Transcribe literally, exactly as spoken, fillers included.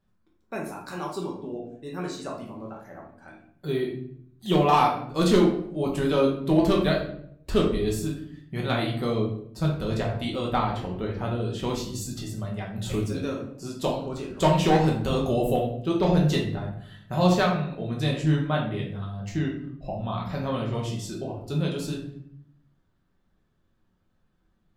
办啥看到这么多，连他们洗澡地方都打开让我们看？呃、欸，有啦，而且我觉得多特比较特别的是，原来一个算德甲第二大球队，他的休息室其实蛮阳春的，欸、真的，只是装装修很德国风，就都很简单。然后像我们之前去曼联啊，去皇马看他们的休息室，哇，真的就是